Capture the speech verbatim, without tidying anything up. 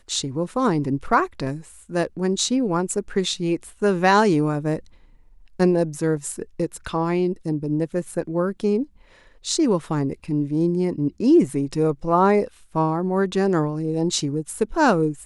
She will find in practice that when she once appreciates the value of it and observes its kind and beneficent working, she will find it convenient and easy to apply it far more generally than she would suppose.